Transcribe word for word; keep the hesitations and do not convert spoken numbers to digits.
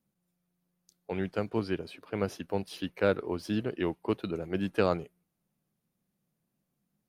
On eût imposé la suprématie pontificale aux îles et aux côtes de la Méditerranée.